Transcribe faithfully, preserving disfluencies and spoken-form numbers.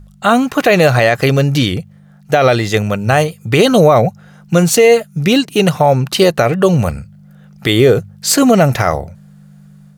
आं फोथायनो हायाखैमोन दि दालालिजों मोन्नाय बे न'आव मोनसे बिल्ट-इन ह'म थिएटार दंमोन। बेयो सोमोनांथाव!